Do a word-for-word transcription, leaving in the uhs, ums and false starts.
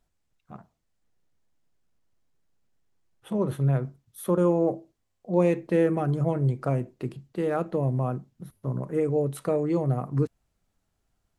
はい、そうですね。それを終えて、まあ、日本に帰ってきて、あとはまあその英語を使うような部